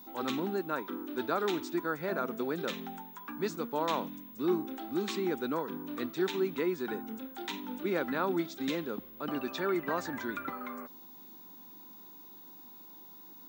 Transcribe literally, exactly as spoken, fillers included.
On a moonlit night, the daughter would stick her head out of the window, miss the far-off, blue, blue sea of the north, and tearfully gaze at it. We have now reached the end of Under the Cherry Blossom Tree.